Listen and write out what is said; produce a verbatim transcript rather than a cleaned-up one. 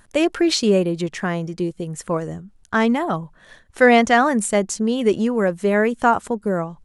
They appreciated your trying to do things for them. I know, for Aunt Ellen said to me that you were a very thoughtful girl.